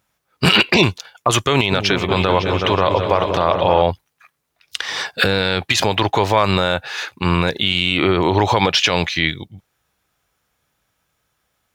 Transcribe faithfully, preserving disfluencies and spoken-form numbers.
A zupełnie inaczej wyglądała kultura oparta o pismo drukowane i ruchome czcionki